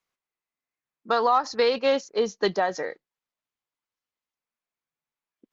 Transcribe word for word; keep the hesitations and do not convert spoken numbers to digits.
But Las Vegas is the desert.